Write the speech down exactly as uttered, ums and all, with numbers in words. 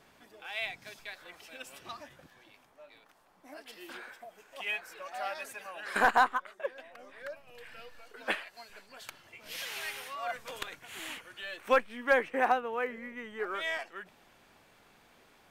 Oh yeah, Coach got some before you go. Kids, don't try this at home. We're good. Put you back out of the way, you can get right.